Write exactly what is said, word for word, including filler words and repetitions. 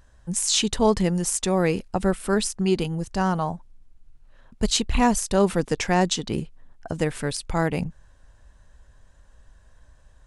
She told him the story of her first meeting with Donal, but she passed over the tragedy of their first parting.